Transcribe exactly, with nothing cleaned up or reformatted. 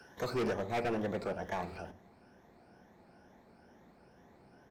ก็คือเดี๋ยวคนไข้กำลังจะไปตรวจอาการครับ